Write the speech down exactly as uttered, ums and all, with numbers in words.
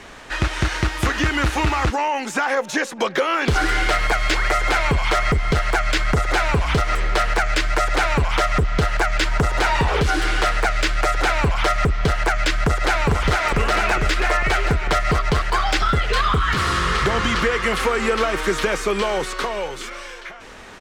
Forgive me for my wrongs, I have just begun. Don't be begging for your life, cause that's a lost cause.